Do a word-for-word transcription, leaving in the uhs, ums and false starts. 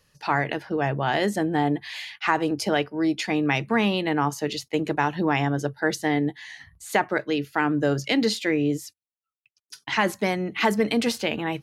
part of who I was. And then having to like retrain my brain and also just think about who I am as a person separately from those industries has been, has been interesting. And I